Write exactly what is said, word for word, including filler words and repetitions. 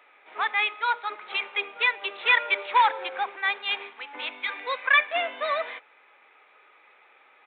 Подойдет он к чистой стенке, чертит чертиков на ней. Мы песенку про песу